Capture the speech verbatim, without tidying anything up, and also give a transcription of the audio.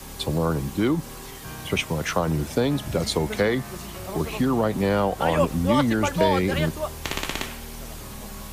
to learn and do, especially when I try new things, but that's okay. We're here right now on New Year's Day.